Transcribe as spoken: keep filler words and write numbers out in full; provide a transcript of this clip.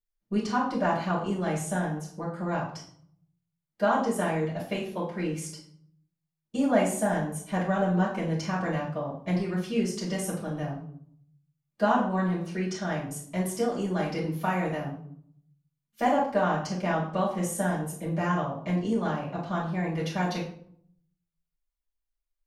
We talked about how Eli's sons were corrupt. God desired a faithful priest. Eli's sons had run amok in the tabernacle, and he refused to discipline them. God warned him three times, and still Eli didn't fire them. Fed up, God took out both his sons in battle, and Eli, upon hearing the tragic